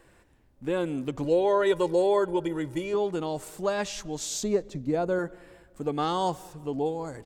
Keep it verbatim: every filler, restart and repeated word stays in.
Then the glory of the Lord will be revealed, and all flesh will see it together, for the mouth of the Lord